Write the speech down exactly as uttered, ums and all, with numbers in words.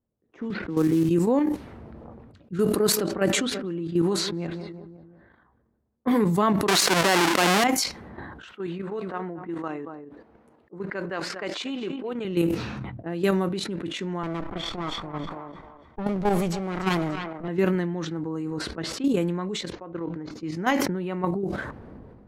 чувствовали его, вы просто прочувствовали его смерть. Вам просто дали понять, что его там убивают. Вы когда вскочили, поняли, я вам объясню, почему она прошла к вам. Он был, видимо, ранен. Наверное, можно было его спасти. Я не могу сейчас подробностей знать, но я могу